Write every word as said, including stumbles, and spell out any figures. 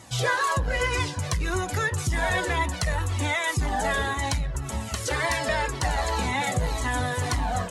Show it. You could turn back the hands of time. Turn back the hands of time.